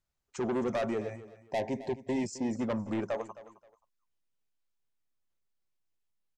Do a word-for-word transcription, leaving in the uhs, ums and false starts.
को भी बता दिया जाए ताकि तुम भी इस चीज की गंभीरता को समझो।